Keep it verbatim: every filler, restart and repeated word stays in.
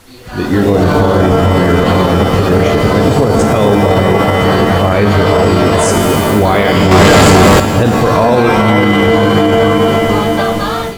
that you're going to find on your entrepreneurship. I just want to tell my advisor audience why I'm doing this. And for all of you